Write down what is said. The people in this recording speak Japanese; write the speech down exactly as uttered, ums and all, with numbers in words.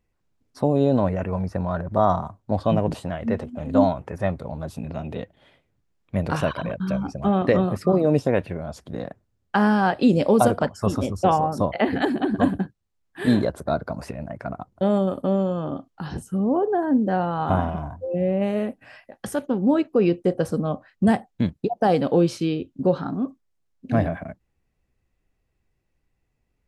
そういうのをやるお店もあれば、もうそんなことしないで適当にドーンって全部同じ値段でめんどくさいからやっちゃうおああ、店もあって、でうんうんうん。そういうお店が自分は好きで、ああ、いいね。大雑把あるかも。そうそうそうでいいね。ドそうそうそーンって。う。そう、いいやつがあるかもしれないから。うんうん。あ、そうなんだ。はへえ。さっきもう一個言ってた、その、な、い。うん。屋台の美味しいご飯、うん、はいはいはい。